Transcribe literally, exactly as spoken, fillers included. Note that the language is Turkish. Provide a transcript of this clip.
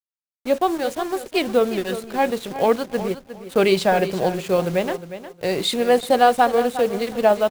Yapamıyorsan nasıl geri dönmüyorsun kardeşim? Orada da bir soru işaretim oluşuyordu benim. Ee, şimdi mesela sen böyle söyleyince biraz daha